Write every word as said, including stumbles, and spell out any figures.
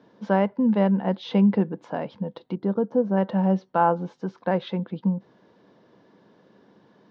Seiten werden als Schenkel bezeichnet. Die dritte Seite heißt Basis des gleichschenkligen